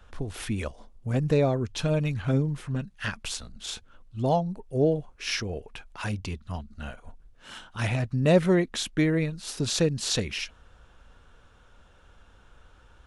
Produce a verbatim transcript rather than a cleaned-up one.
feel when they are returning home from an absence, long or short, I did not know. I had never experienced the sensation.